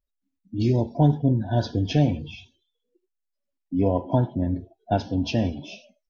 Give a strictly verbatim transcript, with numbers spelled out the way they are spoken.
Your appointment has been changed. Your appointment has been changed.